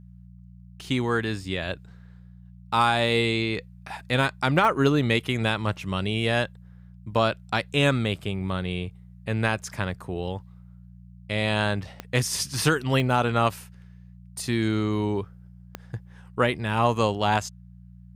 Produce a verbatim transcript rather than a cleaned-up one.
Keyword is yet. I and I, I'm not really making that much money yet, but I am making money, and that's kind of cool. And it's certainly not enough to right now. The last